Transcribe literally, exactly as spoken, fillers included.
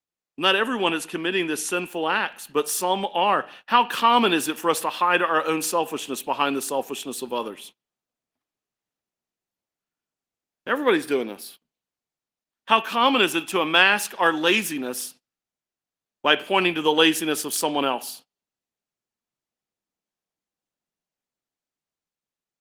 Not everyone is committing this sinful acts, but some are. How common is it for us to hide our own selfishness behind the selfishness of others? Everybody's doing this. How common is it to mask our laziness by pointing to the laziness of someone else?